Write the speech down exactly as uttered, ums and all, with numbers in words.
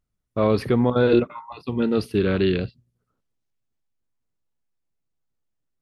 ¿A vos qué modelo más o menos tirarías?